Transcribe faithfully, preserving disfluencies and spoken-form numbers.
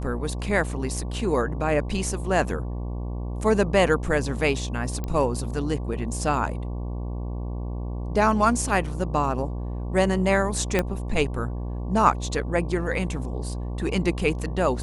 zipper was carefully secured by a piece of leather, for the better preservation, I suppose, of the liquid inside. Down one side of the bottle ran a narrow strip of paper, notched at regular intervals to indicate the dose